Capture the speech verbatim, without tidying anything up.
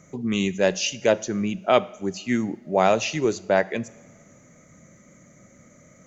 told me that she got to meet up with you while she was back in